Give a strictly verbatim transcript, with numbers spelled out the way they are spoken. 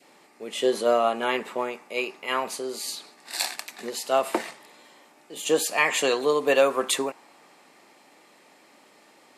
which is uh, nine point eight ounces. This stuff is just actually a little bit over two.